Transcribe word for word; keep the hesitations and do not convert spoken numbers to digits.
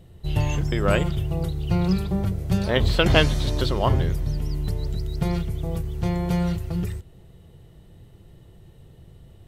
Should be right. And it, sometimes it just doesn't want to.